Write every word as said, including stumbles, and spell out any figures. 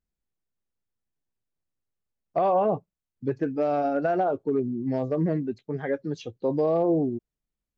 اه اه، بتبقى لا لا، كل معظمهم بتكون حاجات متشطبة